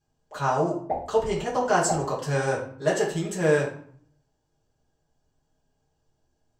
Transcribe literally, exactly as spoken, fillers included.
เขาเขาเพียงแค่ต้องการสนุกกับเธอและจะทิ้งเธอ